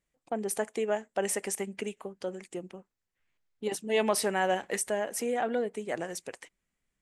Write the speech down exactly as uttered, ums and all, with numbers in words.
Cuando está activa, parece que está en crico todo el tiempo. Y es muy emocionada. Está, sí, hablo de ti, ya la desperté.